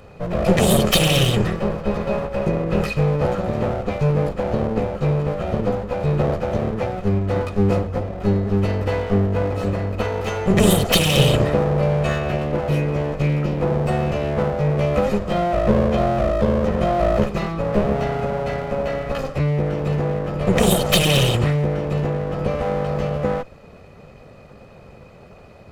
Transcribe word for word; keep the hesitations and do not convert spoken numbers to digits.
Be game. Be game. Be game.